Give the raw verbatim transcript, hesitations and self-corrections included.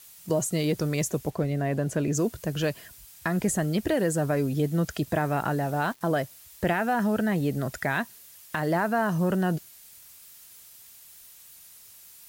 vlastne je to miesto pokojne na jeden celý zub, takže Anke sa neprerezávajú jednotky pravá a ľavá, ale pravá horná jednotka a ľavá horná